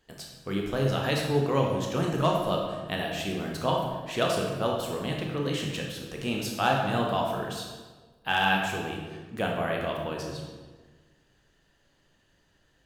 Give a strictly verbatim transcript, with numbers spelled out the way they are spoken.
where you play as a high school girl who's joined the golf club, and as she learns golf, she also develops romantic relationships with the game's five male golfers. Actually, Ganbare Golf Boys is